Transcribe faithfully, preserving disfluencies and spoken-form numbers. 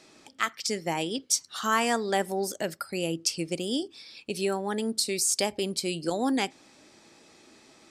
activate higher levels of creativity, if you are wanting to step into your next